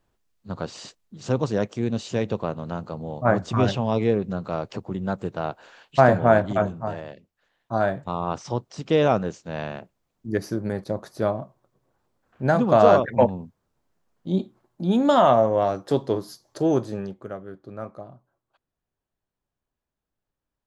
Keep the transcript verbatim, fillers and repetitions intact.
なんかし、それこそ野球の試合とかのなんかもう、はい、モチベーはい。ションを上げるなんか曲になってた人はい、はい、もいるはい、はい。んで、はい。ああ、そっち系なんですね。です、めちゃくちゃ。なんか、でもじゃあ、でも、うん。い、今はちょっと当時に比べると、なんか、